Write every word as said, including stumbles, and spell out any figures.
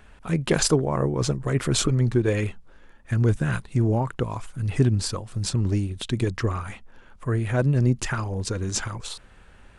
I guess the water wasn't right for swimming today." And with that he walked off and hid himself in some leaves to get dry, for he hadn't any towels at his house.